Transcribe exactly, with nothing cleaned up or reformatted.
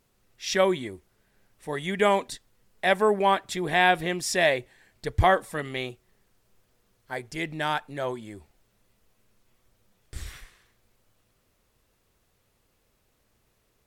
show you. For you don't ever want to have him say, depart from me, I did not know you.